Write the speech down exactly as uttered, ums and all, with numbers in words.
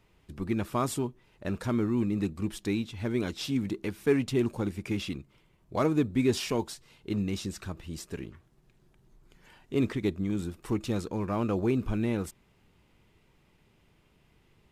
Burkina Faso and Cameroon in the group stage, having achieved a fairy tale qualification, one of the biggest shocks in Nations Cup history. In cricket news, Proteas all-rounder Wayne Parnell